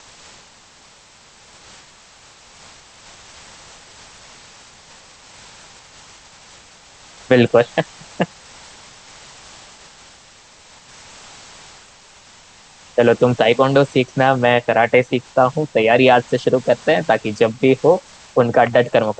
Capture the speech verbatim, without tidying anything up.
बिल्कुल। चलो तुम ताइक्वांडो सीखना, मैं कराटे सीखता हूँ। तैयारी आज से शुरू करते हैं ताकि जब भी हो उनका डट कर